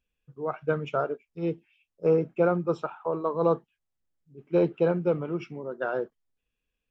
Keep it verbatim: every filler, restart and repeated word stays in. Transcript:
واحدة مش عارف إيه، آه، الكلام ده صح ولا غلط. بتلاقي الكلام ده ملوش مراجعات.